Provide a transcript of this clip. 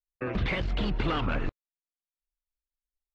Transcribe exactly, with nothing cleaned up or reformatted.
Pesky plumbers.